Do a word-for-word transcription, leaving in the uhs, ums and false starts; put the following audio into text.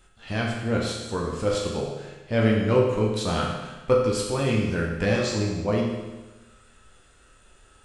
half-dressed for the festival, having no coats on, but displaying their dazzling white